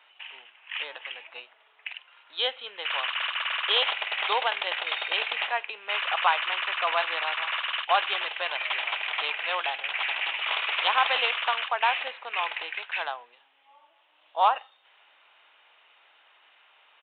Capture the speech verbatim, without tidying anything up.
तो पेड़ पे लग गई। ये सीन देखो, एक दो बंदे थे, एक इसका टीममेट अपार्टमेंट से कवर दे रहा था और ये मेरे पे रश ले रहा था। देख रहे हो डैमेज, यहाँ पे लेटता हूँ, फटाक से इसको नॉक दे के खड़ा हो गया। और